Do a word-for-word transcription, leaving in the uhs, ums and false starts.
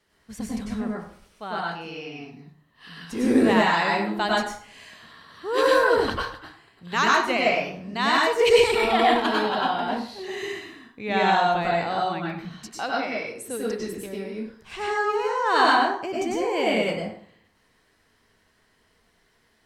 Was I don't remember fucking do that. I'm about to... Not, Not today. today. Not today. Oh my gosh. Yeah, yeah but, but oh my god. Okay, so, so did it scare you? you? Hell yeah, it, it did. did.